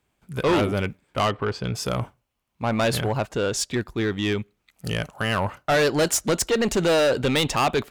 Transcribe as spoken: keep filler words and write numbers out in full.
th- oh. rather than a dog person. So my mice yeah. will have to steer clear of you. Yeah. All right, let's let's get into the, the main topic